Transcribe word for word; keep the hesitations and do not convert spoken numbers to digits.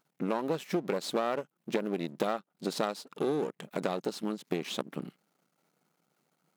لانگس چھُ برٛٮ۪سوار جنؤری دہ زٕ ساس ٲٹھ عدالتس منٛز پیش سپدُن۔